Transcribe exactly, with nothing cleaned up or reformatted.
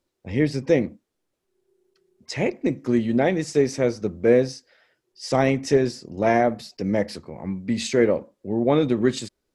Here's the thing. Technically, United States has the best scientists, labs than Mexico. I'm going to be straight up. We're one of the richest